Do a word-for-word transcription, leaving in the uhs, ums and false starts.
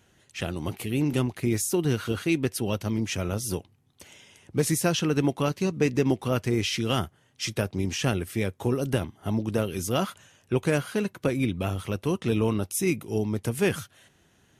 שאנו מכירים גם כיסוד הכרחי בצורת הממשל הזו. בסיסה של הדמוקרטיה בדמוקרטיה ישירה, שיטת ממשל לפיה כל אדם המוגדר אזרח לוקח חלק פעיל בהחלטות ללא נציג או מתווך,